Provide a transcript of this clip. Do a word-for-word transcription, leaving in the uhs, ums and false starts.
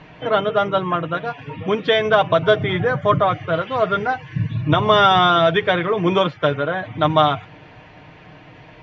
ಅನುದಾನದಲ್ಲಿ ಮಾಡಿದಾಗ ಮುಂಚೆಯಿಂದ ಪದ್ಧತಿ ಇದೆ, ಫೋಟೋ ಹಾಕ್ತಾ ಇರೋದು, ಅದನ್ನು ನಮ್ಮ ಅಧಿಕಾರಿಗಳು ಮುಂದುವರಿಸ್ತಾ ಇದ್ದಾರೆ. ನಮ್ಮ